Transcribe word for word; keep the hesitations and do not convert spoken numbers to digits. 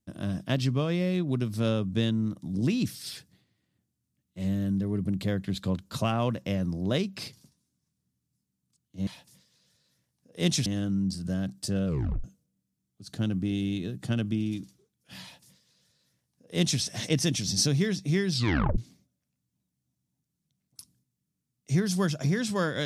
Uh, Ajiboye would have uh, been Leaf. And there would have been characters called Cloud and Lake. And interesting. And that uh, was kind of be kind of be interesting. It's interesting. So here's here's here's where here's where